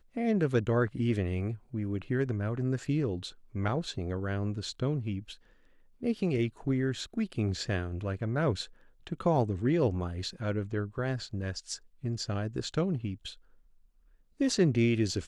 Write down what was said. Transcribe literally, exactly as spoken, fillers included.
and of a dark evening we would hear them out in the fields, mousing around the stone heaps, making a queer squeaking sound like a mouse to call the real mice out of their grass nests inside the stone heaps. This indeed is a